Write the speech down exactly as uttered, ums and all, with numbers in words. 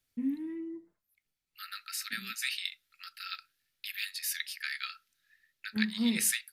うーん。まあ、なんかそれはぜひまたリベンジする機会が、なんかイギリうんはい。ス行く